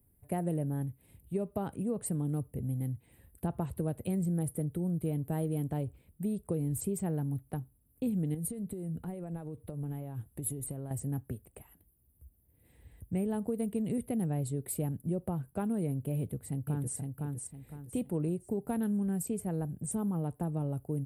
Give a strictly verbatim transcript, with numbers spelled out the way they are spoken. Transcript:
kävelemään, jopa juoksemaan oppiminen tapahtuvat ensimmäisten tuntien, päivien tai viikkojen sisällä, mutta ihminen syntyy aivan avuttomana ja pysyy sellaisena pitkään. Meillä on kuitenkin yhteneväisyyksiä jopa kanojen kehityksen kanssa. Tipu liikkuu kananmunan sisällä samalla tavalla kuin